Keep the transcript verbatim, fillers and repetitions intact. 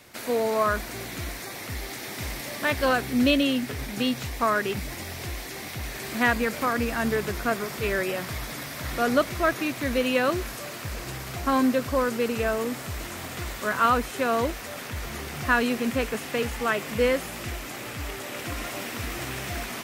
for like a mini beach party. Have your party under the covered area. But look for future videos, home decor videos, where I'll show how you can take a space like this